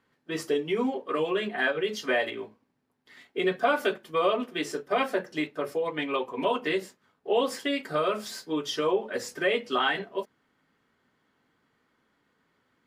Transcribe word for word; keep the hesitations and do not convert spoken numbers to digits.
with the new rolling average value. In a perfect world with a perfectly performing locomotive, all three curves would show a straight line of